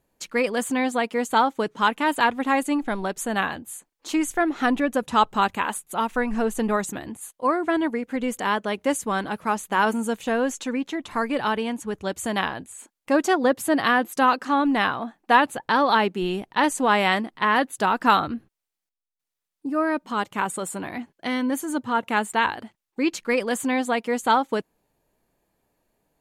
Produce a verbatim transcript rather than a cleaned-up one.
to great listeners like yourself with podcast advertising from Libsyn Ads. Choose from hundreds of top podcasts offering host endorsements, or run a reproduced ad like this one across thousands of shows to reach your target audience with Libsyn Ads. Go to libsyn ads dot com now. That's L I B S Y N ads dot com. You're a podcast listener, and this is a podcast ad. Reach great listeners like yourself with